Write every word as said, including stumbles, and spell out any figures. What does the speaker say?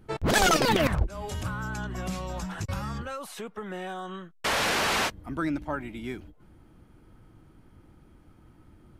No, I know I'm no Superman. I'm bringing the party to you.